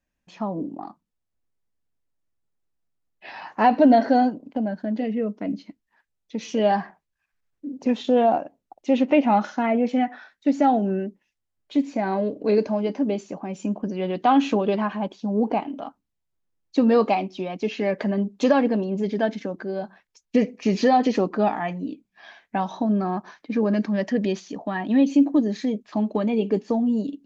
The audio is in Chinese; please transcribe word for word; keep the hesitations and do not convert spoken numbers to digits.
跳舞吗？哎，不能哼，不能哼，这就有版权。就是就是就是非常嗨，就是就像我们之前我一个同学特别喜欢新裤子乐队，当时我对他还挺无感的，就没有感觉，就是可能知道这个名字，知道这首歌，只只知道这首歌而已。然后呢，就是我那同学特别喜欢，因为新裤子是从国内的一个综艺